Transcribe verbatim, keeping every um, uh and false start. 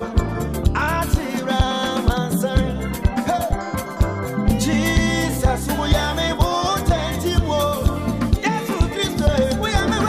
Jesus, we are me.